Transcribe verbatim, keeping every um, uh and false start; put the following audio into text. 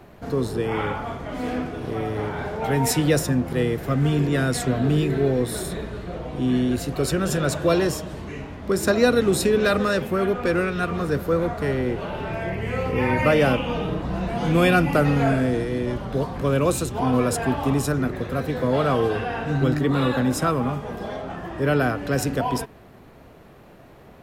De eh, rencillas entre familias o amigos y situaciones en las cuales pues salía a relucir el arma de fuego, pero eran armas de fuego que eh, vaya, no eran tan eh, poderosas como las que utiliza el narcotráfico ahora o, o el crimen organizado, ¿no? Era la clásica pistola.